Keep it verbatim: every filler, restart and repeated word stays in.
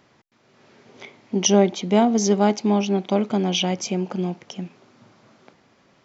джой тебя вызывать можно только нажатием кнопки